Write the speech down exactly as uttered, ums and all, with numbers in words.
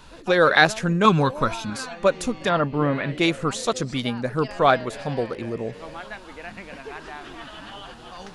Claire asked her no more questions, but took down a broom and gave her such a beating that her pride was humbled a little.